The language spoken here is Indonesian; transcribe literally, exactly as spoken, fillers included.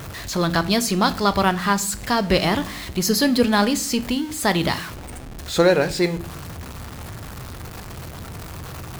Selengkapnya simak laporan khas K B R disusun jurnalis Siti Sadida. Saudara, sim